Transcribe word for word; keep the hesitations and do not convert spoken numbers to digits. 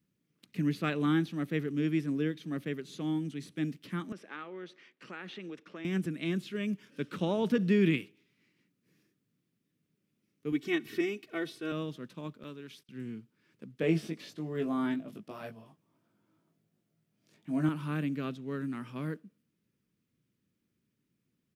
can recite lines from our favorite movies and lyrics from our favorite songs. We spend countless hours clashing with clans and answering the call to duty. But we can't think ourselves or talk others through the basic storyline of the Bible. And we're not hiding God's word in our heart.